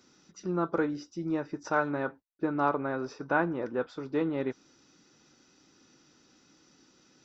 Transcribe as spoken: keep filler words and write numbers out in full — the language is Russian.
Желательно провести неофициальное пленарное заседание для обсуждения реформы.